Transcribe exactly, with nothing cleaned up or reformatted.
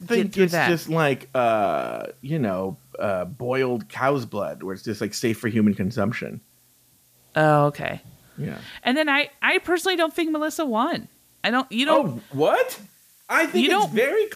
think it's that. just like, uh, you know, uh, boiled cow's blood, where it's just like safe for human consumption. Oh, okay. Yeah. And then I, I personally don't think Melissa won. I don't, you don't. Oh, what? I think you it's don't, very